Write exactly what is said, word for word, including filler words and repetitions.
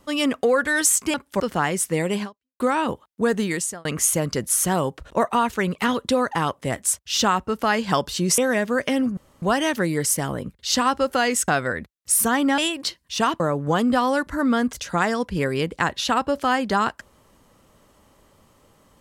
million orders, Shopify's there to help grow. Whether you're selling scented soap or offering outdoor outfits, Shopify helps you wherever and whatever you're selling. Shopify's covered. Sign up, age, shop for a one dollar per month trial period at Shopify dot com.